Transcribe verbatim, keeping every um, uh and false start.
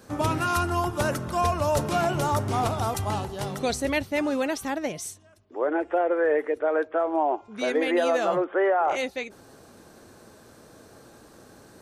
Banano del colo de la papaya. José Mercé, muy buenas tardes. Buenas tardes, ¿qué tal estamos? Bienvenido. Feliz día de Andalucía. Efect-